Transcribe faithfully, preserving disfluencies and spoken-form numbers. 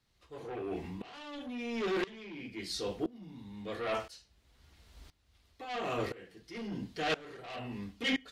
Romani riigis umbrat, paaret tinteram pikk